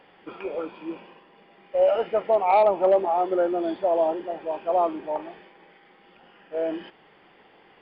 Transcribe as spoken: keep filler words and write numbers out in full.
عد كستان عالم كلام عامل إننا إن شاء الله هنبقى كلام دورنا